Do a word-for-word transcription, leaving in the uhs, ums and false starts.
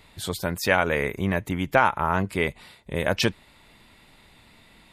sostanziale inattività, ha anche eh, accettato